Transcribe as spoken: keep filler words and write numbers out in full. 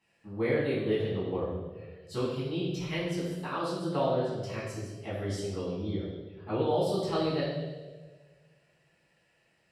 where they live in the world. So it can mean tens of thousands of dollars in taxes every single year. I will also tell you that